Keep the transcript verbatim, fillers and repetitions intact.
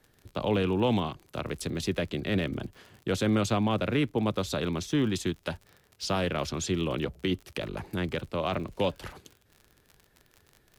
Mutta oleilulomaa tarvitsemme sitäkin enemmän. Jos emme osaa maata riippumatossa ilman syyllisyyttä, sairaus on silloin jo pitkällä. Näin kertoo Arno Kotro.